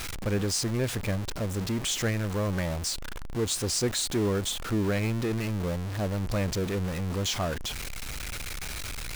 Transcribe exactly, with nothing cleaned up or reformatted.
but it is significant of the deep strain of romance which the six Stuarts who reigned in England have implanted in the English heart.